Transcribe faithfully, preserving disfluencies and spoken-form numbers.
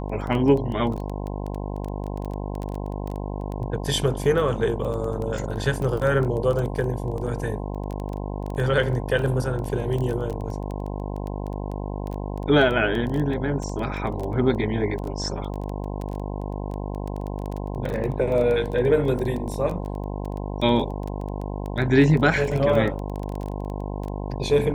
فرحان لهم قوي. انت بتشمت فينا ولا ايه بقى؟ انا انا شايف نغير الموضوع ده، نتكلم في موضوع تاني. ايه رايك نتكلم مثلا في لامين يامال مثلا؟ لا لا، يمين يامال الصراحة موهبة جميلة جدا الصراحة. يعني انت تقريبا مدريدي صح؟ اه، مدريدي بحت شايف ان كمان. هو انت شايف